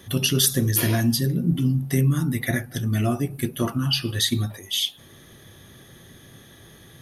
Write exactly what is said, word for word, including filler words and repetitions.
tots els temes de l'àngel d'un tema de caràcter melòdic que torna sobre si mateix.